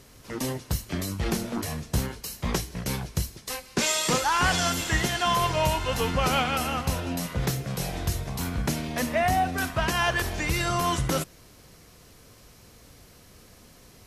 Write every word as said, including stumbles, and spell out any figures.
Well, I done been all over the world, and everybody feels the